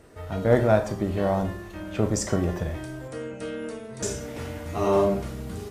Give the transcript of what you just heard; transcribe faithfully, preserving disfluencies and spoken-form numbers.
I'm very glad to be here on Showbiz Korea today. Um,